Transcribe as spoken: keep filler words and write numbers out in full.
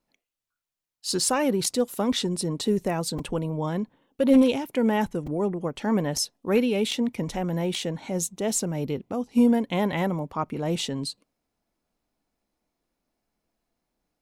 Society still functions in two thousand twenty-one, but in the aftermath of World War Terminus, radiation contamination has decimated both human and animal populations.